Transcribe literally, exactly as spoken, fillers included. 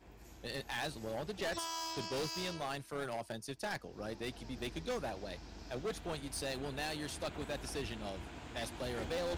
as well, the Jets could both be in line for an offensive tackle, right? They could be, they could go that way. At which point you'd say, well, now you're stuck with that decision of best player available.